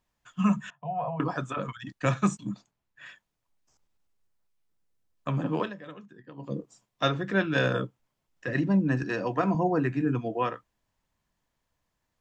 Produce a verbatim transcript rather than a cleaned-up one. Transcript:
هو أول واحد زار أمريكا أصلا. أما أنا بقول لك، أنا قلت الإجابة خلاص على فكرة. ال- تقريبا أوباما هو اللي جه لمبارك.